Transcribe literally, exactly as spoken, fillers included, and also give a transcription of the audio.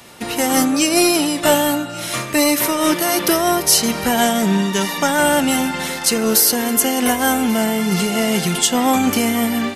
片一半，被附带多期盼的画面，就算再浪漫也有终点。